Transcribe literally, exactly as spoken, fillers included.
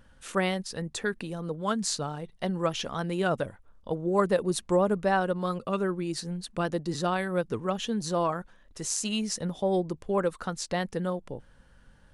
France and Turkey on the one side and Russia on the other, a war that was brought about, among other reasons, by the desire of the Russian Tsar to seize and hold the port of Constantinople.